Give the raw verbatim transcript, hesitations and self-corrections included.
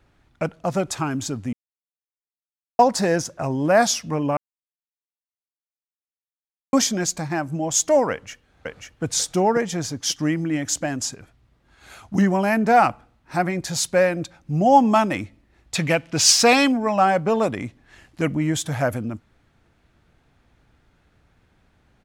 at other times of the year. The result is a less reliable. The solution is to have more storage, but storage is extremely expensive. We will end up having to spend more money to get the same reliability that we used to have in the